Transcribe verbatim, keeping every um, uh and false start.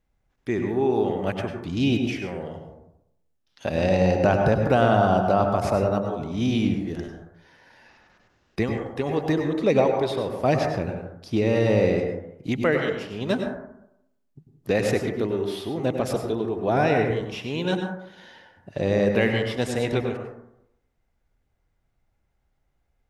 Peru, Machu Picchu, é, dá até pra dar uma passada na Bolívia. Tem um, tem um roteiro muito legal que o pessoal faz, cara, que é ir pra Argentina, desce aqui pelo sul, né? Passa pelo Uruguai, Argentina. É, da Argentina você entra no.